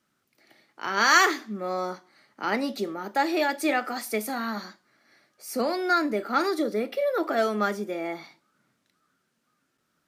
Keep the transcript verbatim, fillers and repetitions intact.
ああ、もう、兄貴また部屋散らかしてさ。そんなんで彼女できるのかよ、マジで。